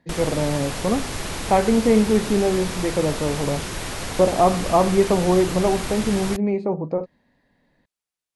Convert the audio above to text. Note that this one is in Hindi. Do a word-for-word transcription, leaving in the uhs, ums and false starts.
कर रहे हैं इसको ना, स्टार्टिंग से इनको इसी नजर से देखा जाता है थोड़ा। पर अब अब ये सब हो, मतलब उस टाइम की मूवीज में ये सब होता